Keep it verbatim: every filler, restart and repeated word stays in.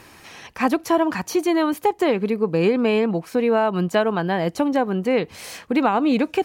가족처럼 같이 지내온 스태프들, 그리고 매일매일 목소리와 문자로 만난 애청자분들, 우리 마음이 이렇게